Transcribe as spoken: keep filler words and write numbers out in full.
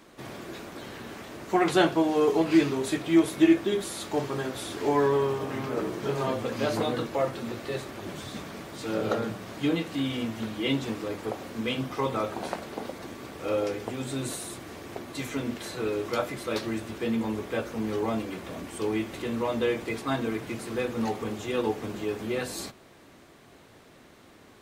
For example, uh, on Windows, it uses DirectX components or uh, another. But that's not a part of the test tools. So Unity, the engine, like the main product, uh, uses different uh, graphics libraries depending on the platform you're running it on. So it can run DirectX nine, DirectX eleven, OpenGL, OpenGL E S.